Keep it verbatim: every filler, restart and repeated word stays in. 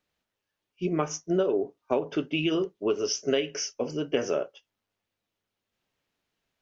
He must know how to deal with the snakes of the desert.